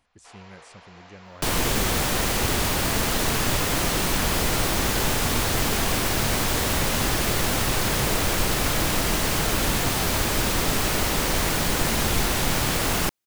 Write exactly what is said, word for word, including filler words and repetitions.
It seems that's something the general